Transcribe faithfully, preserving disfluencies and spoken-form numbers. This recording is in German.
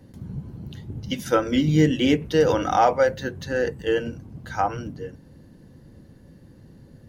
Die Familie lebte und arbeitete in Camden.